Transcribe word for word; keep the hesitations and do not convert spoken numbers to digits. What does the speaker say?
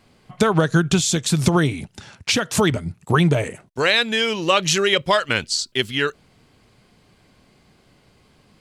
their record to six and three. Chuck Freeman, Green Bay. Brand new luxury apartments. If you're